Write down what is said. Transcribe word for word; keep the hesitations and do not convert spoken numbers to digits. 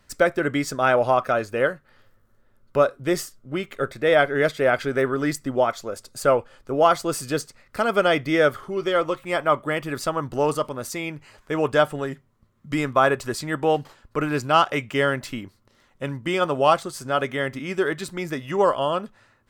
Expect there to be some Iowa Hawkeyes there. But this week, or today, or yesterday actually, they released the watch list. So the watch list is just kind of an idea of who they are looking at. Now, granted, if someone blows up on the scene, they will definitely be invited to the Senior Bowl, but it is not a guarantee. And being on the watch list is not a guarantee either. It just means that you are on